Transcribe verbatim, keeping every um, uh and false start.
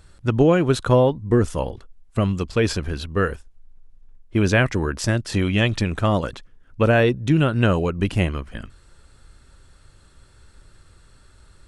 The boy was called Berthold, from the place of his birth. He was afterward sent to Yankton College, but I do not know what became of him.